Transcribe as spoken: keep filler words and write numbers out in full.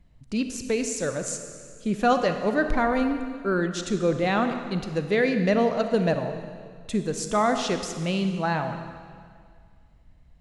Deep Space Service, he felt an overpowering urge to go down into the very middle of the middle, to the starship's main lounge.